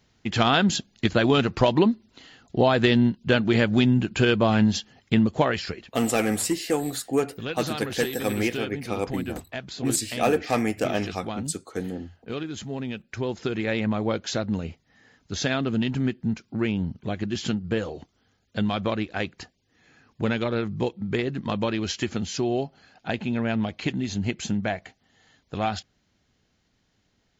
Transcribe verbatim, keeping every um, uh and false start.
times, if they weren't a problem, why then don't we have wind turbines in Macquarie Street? An seinem Sicherungsgurt hatte der Kletterer mehrere Karabiner, um sich alle paar Meter einhaken zu können. Early this morning at twelve thirty a m I woke suddenly. The sound of an intermittent ring like a distant bell, and my body ached. When I got out of bed, my body was stiff and sore, aching around my kidneys and hips and back. The last